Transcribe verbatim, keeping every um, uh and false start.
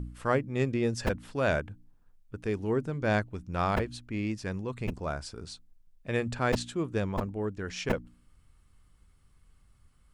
Frightened Indians had fled, but they lured them back with knives, beads, and looking glasses, and enticed two of them on board their ship.